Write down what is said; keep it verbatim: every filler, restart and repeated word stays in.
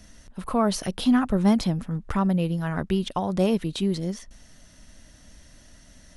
Of course, I cannot prevent him from promenading on our beach all day if he chooses.